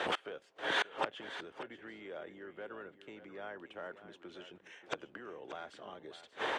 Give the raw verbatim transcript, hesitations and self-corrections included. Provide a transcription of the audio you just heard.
fifth. Hutchings is a thirty-three year veteran of K B I, retired from his position at the Bureau last August.